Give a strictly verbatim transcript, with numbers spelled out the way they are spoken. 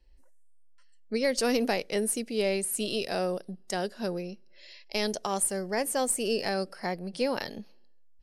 We are joined by N C P A C E O Doug Hoey and also Red Cell C E O Craig McEwen.